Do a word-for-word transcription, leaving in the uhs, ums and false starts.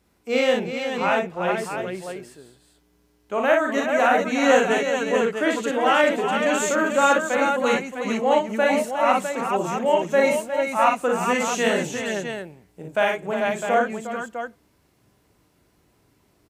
in, in high places. places. Don't ever get the idea that in the Christian life, if you just serve God faithfully, you won't face obstacles, you won't face opposition. In fact, when you start, you start